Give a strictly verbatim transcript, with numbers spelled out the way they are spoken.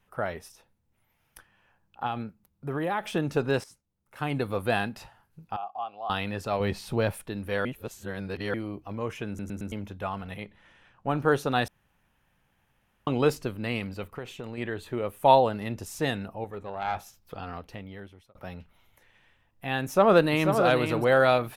Christ. Um, the reaction to this kind of event uh, online is always swift and very and the two emotions seem to dominate. One person I saw a long list of names of Christian leaders who have fallen into sin over the last, I don't know, ten years or something. And some of the names of the I names was aware of,